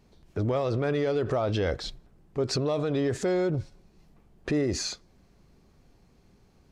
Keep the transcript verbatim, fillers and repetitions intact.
as well as many other projects. Put some love into your food. Peace.